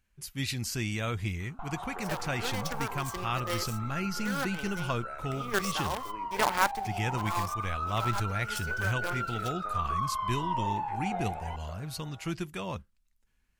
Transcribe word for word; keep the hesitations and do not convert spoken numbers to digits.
It's Vision C E O here with a quick invitation to become part of this amazing beacon of hope called Vision. Together we can put our love into action to help people of all kinds build or rebuild their lives on the truth of God.